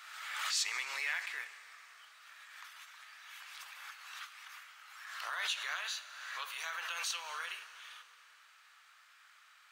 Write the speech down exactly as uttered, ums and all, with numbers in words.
Seemingly accurate. Alright, you guys. Well, if you haven't done so already,